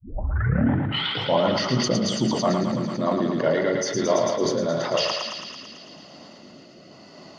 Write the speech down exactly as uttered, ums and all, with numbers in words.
war ein Schutzanzug an und nahm den Geigerzähler aus seiner Tasche.